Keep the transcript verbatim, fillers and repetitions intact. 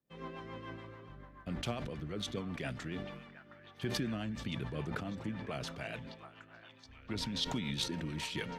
On top of the redstone gantry, fifty-nine feet above the concrete blast pad, Grissom squeezed into his ship.